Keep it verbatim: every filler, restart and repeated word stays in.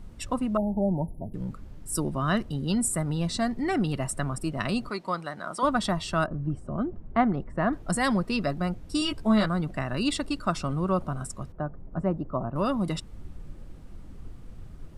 és oviba, ahol most vagyunk. Szóval én személyesen nem éreztem azt idáig, hogy gond lenne az olvasással, viszont emlékszem az elmúlt években két olyan anyukára is, akik hasonlóról panaszkodtak. Az egyik arról, hogy a